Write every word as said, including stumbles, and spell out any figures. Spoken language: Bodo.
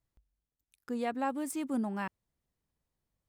गैयाब्लाबो जेबो नङा.